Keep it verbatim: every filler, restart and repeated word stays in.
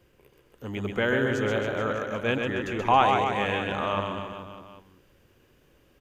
I mean, the barriers are, are, of entry are too high, and um,